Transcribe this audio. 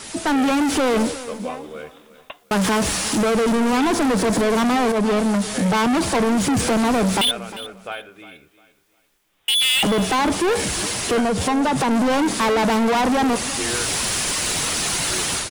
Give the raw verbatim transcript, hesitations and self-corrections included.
También que lo delineamos en nuestro programa de gobierno. Vamos por un sistema de, de parques que nos ponga también a la vanguardia.